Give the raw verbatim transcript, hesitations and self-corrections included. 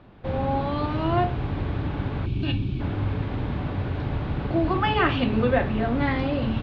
โอ๊ยกูก็ไม่อยากเห็นมึงเป็นแบบนี้แล้วไง